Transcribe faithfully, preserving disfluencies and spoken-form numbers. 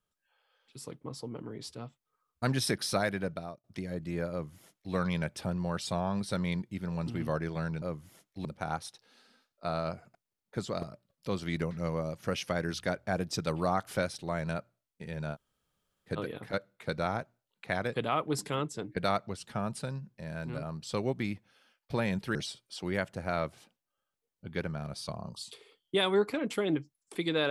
just like muscle memory stuff. I'm just excited about the idea of learning a ton more songs. I mean, even ones mm-hmm. we've already learned of in the past. Uh, because uh, those of you who don't know, uh, Fresh Fighters got added to the Rockfest lineup in uh, Cad- oh, yeah. Cadott, Cadott, Cadott, Wisconsin. Cadott, Wisconsin. And mm-hmm. um, so we'll be playing three. So we have to have a good amount of songs. Yeah, we were kind of trying to figure that